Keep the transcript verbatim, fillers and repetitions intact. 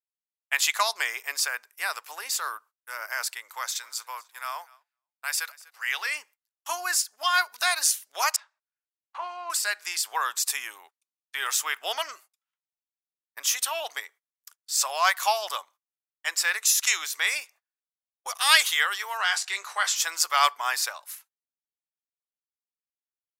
And she called me and said, yeah, the police are uh, asking questions about, you know. And I said, really? Who is, why, that is, what? Who said these words to you, dear sweet woman? And she told me. So I called him and said, excuse me, well, I hear you are asking questions about myself.